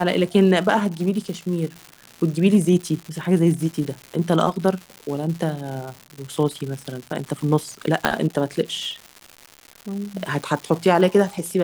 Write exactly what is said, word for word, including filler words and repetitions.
لكن بقى هتجيبي لي كشمير وتجيبي لي زيتي، بس حاجه زي الزيتي ده، انت لا اخضر ولا انت رصاصي مثلا، فانت في النص، لا انت ما تلقش. إمم. هت- هتحطيه عليها كده هتحسيه